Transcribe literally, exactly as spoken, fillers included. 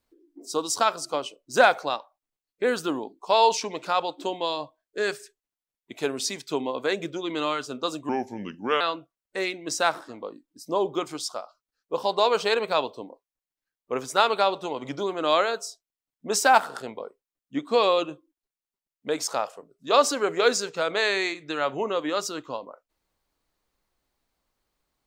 So the schach is kosher. Ze aklal. Here's the rule. Kol shu mekabel tuma. If you can receive tuma of ein gedulim min aretz and it doesn't grow from the ground, ein misachim by. It's no good for schach. V'chol davar she'ein mekabel tuma. But if it's not mekabel tuma, v'gedulim min aretz, misachim by. You could make schach from it. Yosef Rav Yosef kamei the Rav Huna v'Yosef kamar.